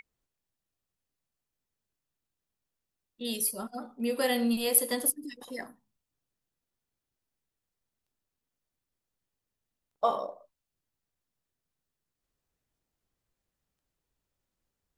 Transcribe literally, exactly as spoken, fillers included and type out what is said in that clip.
Isso, aham. Mil Guarani é setenta centavos de real. Ó,